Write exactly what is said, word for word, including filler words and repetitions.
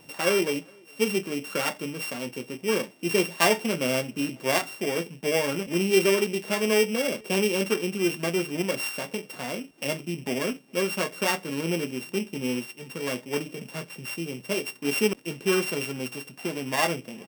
entirely physically trapped in the scientific world. Because how can a man be brought forth, born, when he has already become an old man? Can he enter into his mother's womb a second time and be born? Notice how trapped and limited his thinking is into like what he can touch and see and taste. We assume empiricism is just a purely modern thing.